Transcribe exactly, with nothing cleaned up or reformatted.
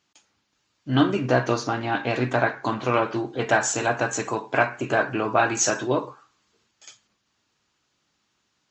Nondik datoz baina herritarrak kontrolatu eta zelatatzeko praktika globalizatuok?